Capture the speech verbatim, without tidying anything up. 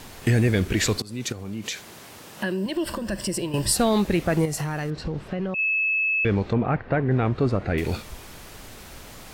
Ja neviem, prišlo to z ničoho nič. A nebol v kontakte s iným psom, prípadne s hárajúcou fenou? Viem o tom, ak tak nám to zatajil.